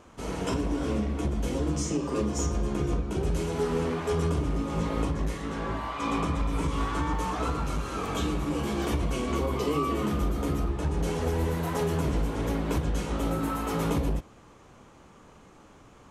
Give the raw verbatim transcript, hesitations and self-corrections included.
Launch sequence. Import data.